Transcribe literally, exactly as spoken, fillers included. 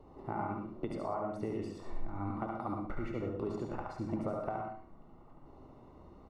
um, bits of items. They're just, um, I, I'm pretty sure they're blister packs and things like that.